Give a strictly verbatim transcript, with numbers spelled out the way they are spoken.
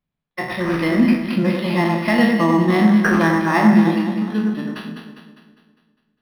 Herr Präsident, ich möchte Herrn Callet Bowman zu seinem Wahlbericht beglückwünschen.